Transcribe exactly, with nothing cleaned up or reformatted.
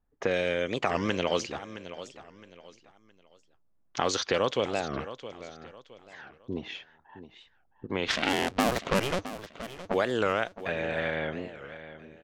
مية عام من العزلة. عاوز اختيارات ولا؟ لا. ماشي. ماشي. ولا آم،